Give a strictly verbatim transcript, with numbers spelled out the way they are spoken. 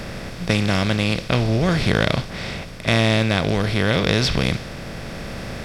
they nominate a war hero. And that war hero is William